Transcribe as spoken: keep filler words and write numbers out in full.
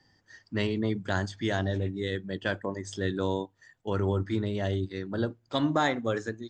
नई नई ब्रांच भी आने लगी है, मेट्राट्रॉनिक्स ले लो और और भी नहीं आई है, मतलब कंबाइंड वर्जन की